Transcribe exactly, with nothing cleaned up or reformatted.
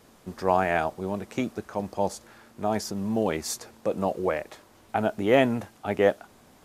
and dry out. We want to keep the compost nice and moist, but not wet. And at the end, I get